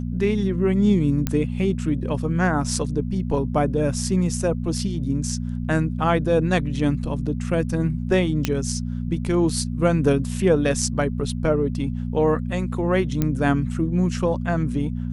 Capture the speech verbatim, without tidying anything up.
daily renewing the hatred of a mass of the people by their sinister proceedings, and either negligent of the threatened dangers, because rendered fearless by prosperity, or encouraging them through mutual envy,